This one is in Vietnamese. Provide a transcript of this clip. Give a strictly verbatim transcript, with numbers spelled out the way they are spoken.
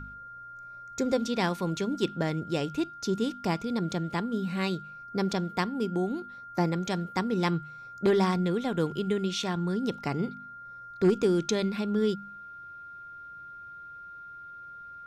Trung tâm Chỉ đạo Phòng chống dịch bệnh giải thích chi tiết ca thứ năm trăm tám mươi hai, năm trăm tám mươi tư và năm trăm tám mươi lăm đều là nữ lao động Indonesia mới nhập cảnh, tuổi từ trên hai mươi